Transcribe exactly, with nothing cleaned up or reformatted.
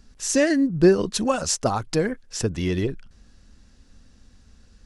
"Send Bill to us, Doctor," said the idiot.